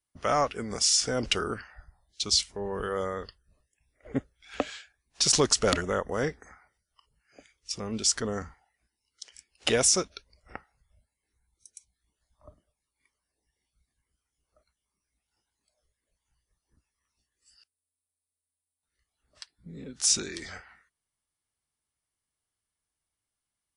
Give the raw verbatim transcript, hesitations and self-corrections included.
about in the center, just for, uh, just looks better that way. So I'm just going to guess it. Let's see.